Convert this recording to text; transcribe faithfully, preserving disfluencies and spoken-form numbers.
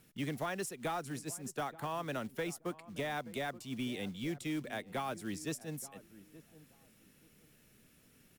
You can find us at gods resistance dot com and on Facebook, Gab, Gab T V, and YouTube at God's Resistance.